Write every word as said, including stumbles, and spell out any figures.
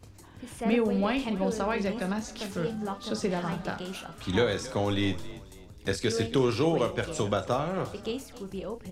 Mais au moins, ils vont savoir exactement ce qu'ils font. Ça, c'est l'avantage. Puis là, est-ce qu'on les... Est-ce que c'est toujours un perturbateur?